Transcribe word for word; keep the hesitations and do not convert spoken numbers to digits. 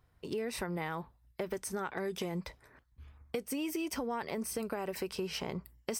years from now, if it's not urgent. It's easy to want instant gratification,